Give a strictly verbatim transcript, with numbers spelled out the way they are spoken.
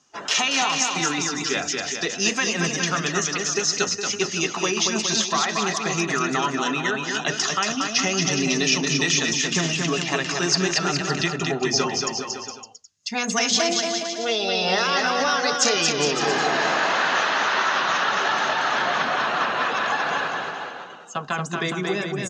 Chaos theory suggests that even in the deterministic system, if the equations describing its behavior are nonlinear, a tiny change in the initial conditions can lead to a cataclysmic and unpredictable result. Translation? Well, I don't want a table. Sometimes the baby wins.